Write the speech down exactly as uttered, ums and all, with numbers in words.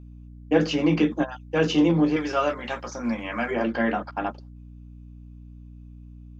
यार चीनी कितना है यार, चीनी मुझे भी ज्यादा मीठा पसंद नहीं है, मैं भी हल्का ही खाना पसंद।